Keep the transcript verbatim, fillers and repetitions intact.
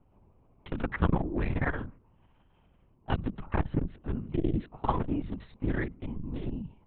to become aware of the presence of these qualities of spirit in me.